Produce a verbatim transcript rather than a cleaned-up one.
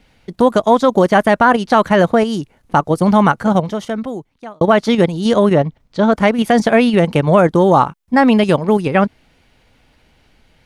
多个欧洲国家在巴黎召开了会议，法国总统马克宏就宣布要额外支援一亿欧元，折合台币三十二亿元给摩尔多瓦。难民的涌入也让